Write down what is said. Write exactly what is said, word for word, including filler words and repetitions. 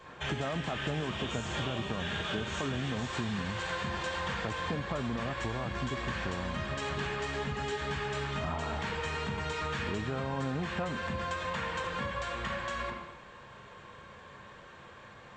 그 다음 작전이 올 때까지 기다리던 내 설렘이 너무 좋네. 다시 펜팔 문화가 돌아왔으면 좋겠어. 아, 예전에는 참